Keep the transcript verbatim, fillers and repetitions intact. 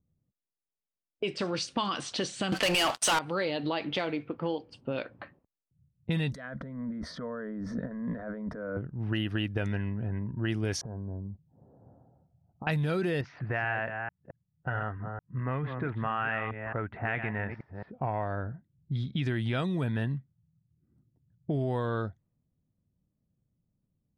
it's a response to something else I've read, like Jodi Picoult's book. In adapting these stories and having to reread them and, and re-listen, and I noticed that um, most of my protagonists are either young women or